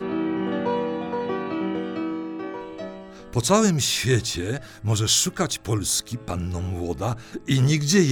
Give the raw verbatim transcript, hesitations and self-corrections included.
Po całym świecie możesz szukać Polski, panno młoda, i nigdzie